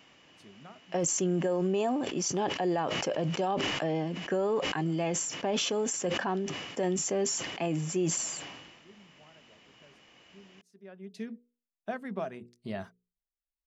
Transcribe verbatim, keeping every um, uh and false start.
A single male is not allowed to adopt a girl unless special circumstances exist. Who needs to be on YouTube? Everybody. Yeah.